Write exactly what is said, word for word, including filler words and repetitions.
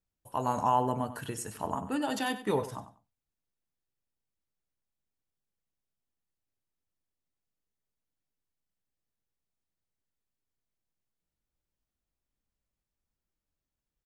falan, ağlama krizi falan. Böyle acayip bir ortam.